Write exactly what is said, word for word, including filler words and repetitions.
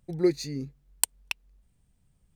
nublotsi.